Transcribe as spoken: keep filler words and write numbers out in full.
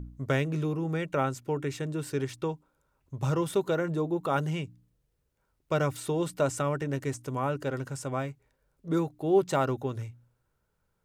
बेंगलुरु में ट्रांसपोर्टेशन जो सिरिशितो भरोसो करण जोॻो कान्हे। पर अफ़सोसु त असां वटि इन खे इस्तेमालु करण खां सवाइ ॿियो को चारो कोन्हे।